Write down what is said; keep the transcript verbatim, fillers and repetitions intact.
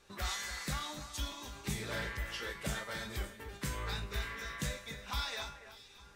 Got down to Electric Avenue.